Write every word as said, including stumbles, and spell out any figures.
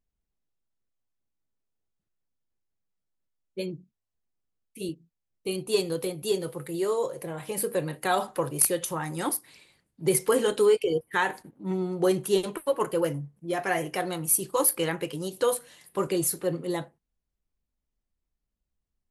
Te- Sí, te entiendo, te entiendo, porque yo trabajé en supermercados por dieciocho años. Después lo tuve que dejar un buen tiempo porque, bueno, ya para dedicarme a mis hijos, que eran pequeñitos, porque el super, la